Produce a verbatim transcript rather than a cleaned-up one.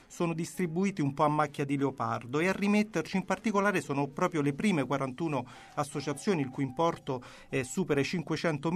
sono distribuiti un po' a macchia di leopardo, e a rimetterci in particolare sono proprio le prime quarantuno associazioni, il cui importo eh, supera i cinquecento